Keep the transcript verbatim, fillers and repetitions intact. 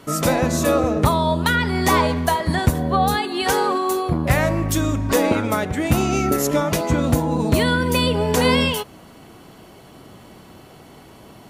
special. All my life I look for you, and today my dreams come true. You need me.